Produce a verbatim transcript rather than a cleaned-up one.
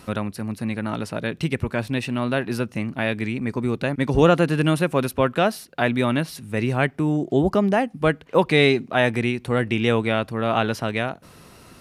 मेरा मुझसे मुझसे नहीं करना आलस आ रहा है, ठीक है, procrastination all that is a thing, I agree, मेरे को भी होता है, मेरे को हो रहा था इतने दिनों से for this podcast, I will be honest, very hard to overcome that, but okay I agree, थोड़ा डिले हो गया, थोड़ा आलस आ गया,